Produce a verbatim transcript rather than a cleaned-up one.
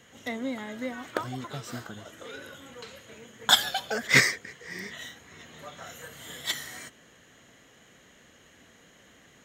Eh, mira, mira. Ahí casi no parece.